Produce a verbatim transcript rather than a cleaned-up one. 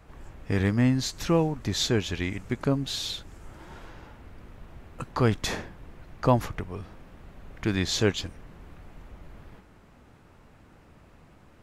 He remains throughout the surgery. It becomes quite comfortable to the surgeon.